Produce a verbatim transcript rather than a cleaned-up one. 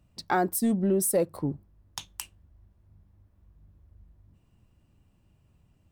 and two blue circle.